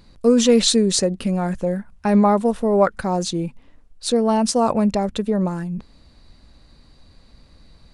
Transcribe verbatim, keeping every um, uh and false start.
O Jesu, said King Arthur, I marvel for what cause ye, Sir Launcelot, went out of your mind.